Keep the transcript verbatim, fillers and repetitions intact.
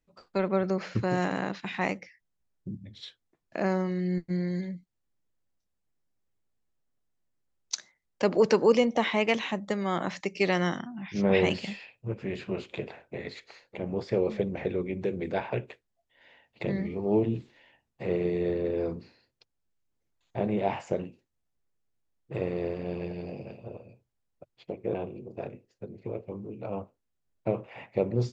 فكر برضو في في حاجة. ماشي. أم... طب طب قولي انت حاجة لحد ما افتكر انا في حاجة. ماشي مفيش مشكلة. ماشي. كان بصي هو فيلم حلو جدا بيضحك. كان مم. بيقول آه أني أحسن. آه مش فاكرها البتاع دي، استني كده كان بيقول اه آه، كان بص